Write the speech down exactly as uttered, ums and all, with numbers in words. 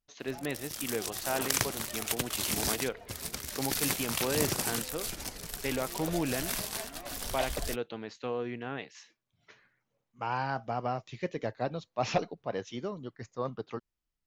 tres meses y luego salen por un tiempo muchísimo mayor. Como que el tiempo de descanso te lo acumulan para que te lo tomes todo de una vez. Va, va, va. Fíjate que acá nos pasa algo parecido. Yo que estoy en petróleo